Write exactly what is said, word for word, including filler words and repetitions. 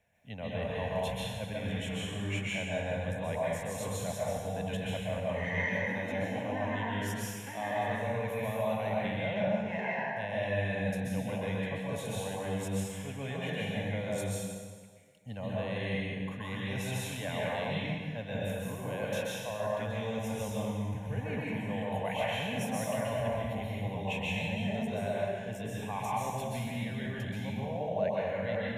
you know, they helped Ebenezer Scrooge, and then it was like so successful that they just kept on going. And then one of these, uh, it was a really fun idea, and you know, where they took the story was, was really interesting because, you know, they created this reality, and then through it are dealing with some pretty real questions. Are people capable of change? Is that, is it possible to be irredeemable, like every